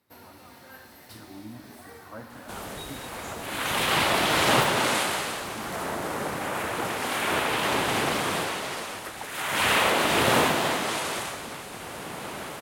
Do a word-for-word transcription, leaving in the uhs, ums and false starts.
Die Ruine ist heute erhalten.